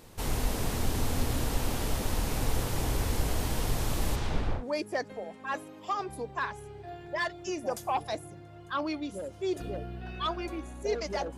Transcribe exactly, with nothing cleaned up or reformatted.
waited for has come to pass. That is the prophecy. And we receive yes. it. And we receive yes. it that